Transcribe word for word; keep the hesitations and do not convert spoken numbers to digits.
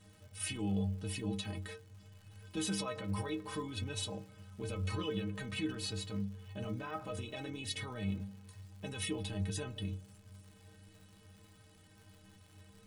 fuel the fuel tank. This is like a great cruise missile with a brilliant computer system and a map of the enemy's terrain, and the fuel tank is empty.